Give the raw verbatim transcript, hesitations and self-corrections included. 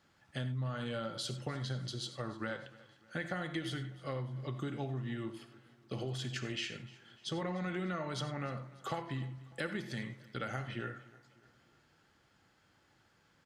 and my uh, supporting sentences are red. And it kind of gives a, a, a good overview of the whole situation. So what I want to do now is I want to copy everything that I have here.